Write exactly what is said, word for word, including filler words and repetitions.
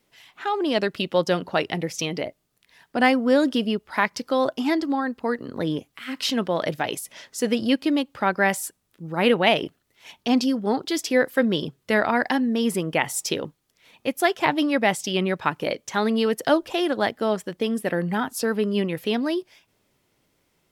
How many other people don't quite understand it? But I will give you practical and, more importantly, actionable advice so that you can make progress right away. And you won't just hear it from me. There are amazing guests too. It's like having your bestie in your pocket telling you it's okay to let go of the things that are not serving you and your family